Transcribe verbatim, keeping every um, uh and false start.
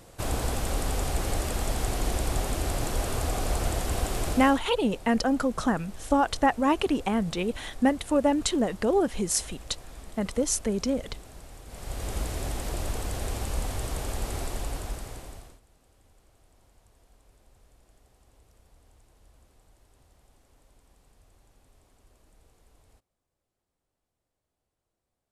Now Henny and Uncle Clem thought that Raggedy Andy meant for them to let go of his feet, and this they did.